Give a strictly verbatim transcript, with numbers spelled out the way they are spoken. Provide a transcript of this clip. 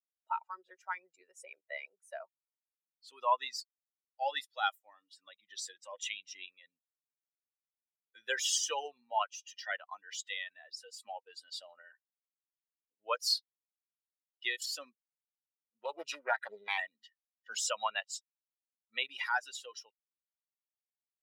platforms are trying to do the same thing. So, so with all these, all these platforms, and like you just said, it's all changing, and there's so much to try to understand as a small business owner. What's, give some, what would you recommend for someone that's maybe has a social